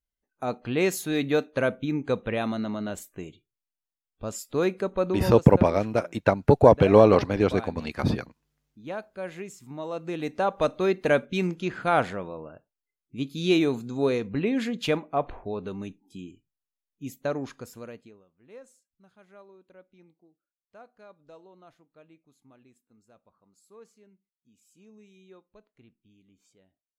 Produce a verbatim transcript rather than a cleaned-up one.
а к лесу идет тропинка прямо на монастырь. Hizo propaganda y tampoco apeló a los medios de comunicación. Я, кажись, в молодые лета по той тропинке хаживала, ведь ею вдвое ближе, чем обходом идти. И старушка своротила в лес на хожалую тропинку, так и обдало нашу калику смолистым запахом сосен, и силы ее подкрепились.